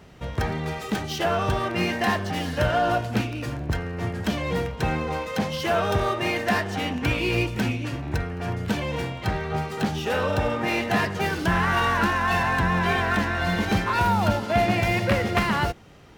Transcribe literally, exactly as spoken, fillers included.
Show me that you love me. Show me that you need me. Show me that you're mine. Oh, baby, now.